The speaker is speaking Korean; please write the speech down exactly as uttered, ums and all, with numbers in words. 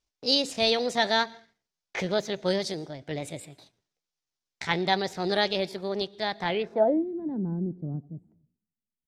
이 세 용사가 그것을 보여준 거예요. 블레셋에게. 간담을 서늘하게 해주고 오니까 다윗이 얼마나 마음이 좋았겠어요.